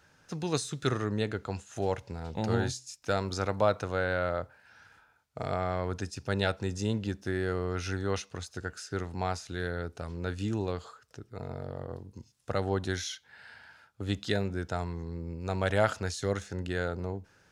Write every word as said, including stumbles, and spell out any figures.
Это было супер-мега комфортно. То Угу. есть там, зарабатывая а, вот эти понятные деньги, ты э, живешь просто как сыр в масле, там, на виллах, ты, а, проводишь уикенды там на морях, на серфинге. Ну,